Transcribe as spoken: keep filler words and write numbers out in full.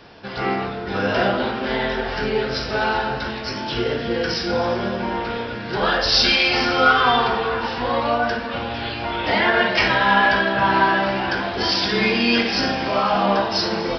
Well, a man feels proud to give his woman what she's longing for, and a kind of life the streets of Baltimore.